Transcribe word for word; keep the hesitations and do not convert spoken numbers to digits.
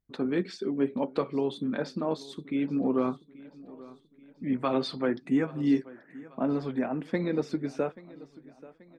unterwegs, irgendwelchen Obdachlosen Essen auszugeben oder wie war das so bei dir? Wie waren das so die Anfänge, dass du gesagt